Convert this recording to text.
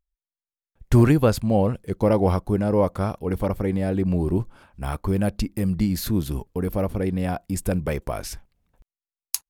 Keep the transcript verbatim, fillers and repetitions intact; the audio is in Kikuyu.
Two Rivers Mall ikoragwo hakuhĩ na Rwaka uri barabara-inĩ ya Limuru na hakuhĩ na T M D Isuzu uri barabara-inĩ ya Eastern Bypass.